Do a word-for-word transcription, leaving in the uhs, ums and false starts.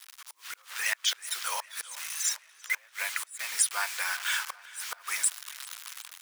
the entrance to the office is Reverend Hussein Isbanda of Zimbabweans